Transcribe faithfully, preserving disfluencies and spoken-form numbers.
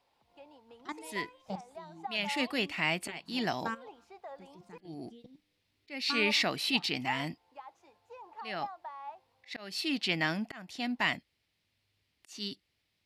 四、免税柜台在一楼。五、这是手续指南。六、手续只能当天办。七、